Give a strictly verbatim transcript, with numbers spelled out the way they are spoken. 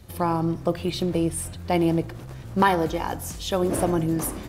From location-based dynamic mileage ads, showing someone who's